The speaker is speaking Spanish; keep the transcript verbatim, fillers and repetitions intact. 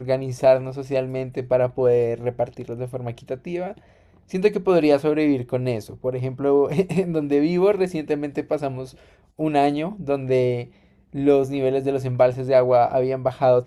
organizarnos socialmente para poder repartirlos de forma equitativa. Siento que podría sobrevivir con eso. Por ejemplo, en donde vivo recientemente pasamos un año donde los niveles de los embalses de agua habían bajado